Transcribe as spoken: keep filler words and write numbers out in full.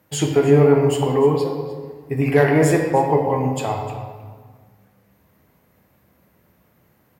superiore muscolosa ed il garrese poco pronunciato.